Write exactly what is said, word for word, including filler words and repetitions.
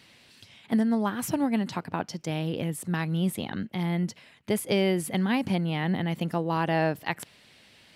And then the last one we're going to talk about today is magnesium. And this is, in my opinion, and I think a lot of experts